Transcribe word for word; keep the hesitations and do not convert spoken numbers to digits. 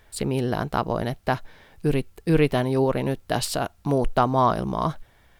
se millään tavoin, että yrit, yritän juuri nyt tässä muuttaa maailmaa,